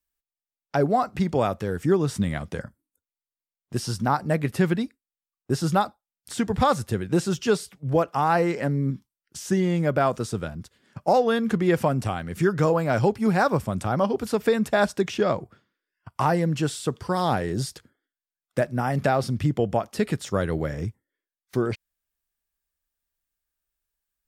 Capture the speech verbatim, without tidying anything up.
I want people out there, if you're listening out there, this is not negativity. This is not super positivity. This is just what I am seeing about this event. All In could be a fun time. If you're going, I hope you have a fun time. I hope it's a fantastic show. I am just surprised that nine thousand people bought tickets right away for a